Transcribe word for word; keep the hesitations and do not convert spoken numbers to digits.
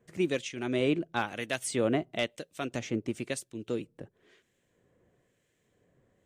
scriverci una mail a redazione at fantascientificast punto it.